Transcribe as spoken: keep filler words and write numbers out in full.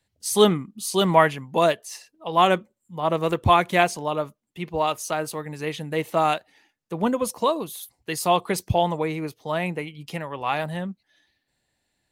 slim, slim margin. But a lot of, a lot of other podcasts, a lot of people outside this organization, they thought the window was closed. They saw Chris Paul and the way he was playing, that you can't rely on him.